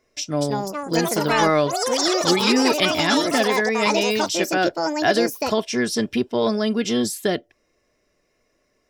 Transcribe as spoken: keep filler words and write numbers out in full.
lens of the world. Were you enamored at a very young age about other cultures and people and languages that